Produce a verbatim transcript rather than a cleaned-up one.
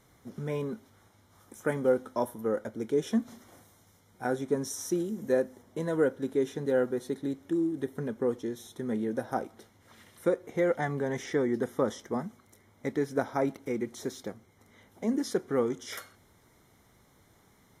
main framework of our application. As you can see that in our application there are basically two different approaches to measure the height. For here I'm going to show you the first one. It is the height aided system. In this approach,